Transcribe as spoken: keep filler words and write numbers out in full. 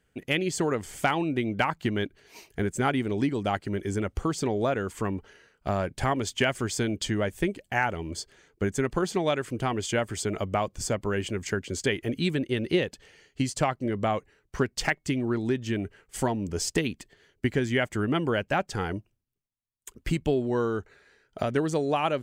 any sort of founding document, and it's not even a legal document, is in a personal letter from uh, Thomas Jefferson to, I think, Adams. But it's in a personal letter from Thomas Jefferson about the separation of church and state. And even in it, he's talking about protecting religion from the state. Because you have to remember, at that time, people were, uh, there was a lot of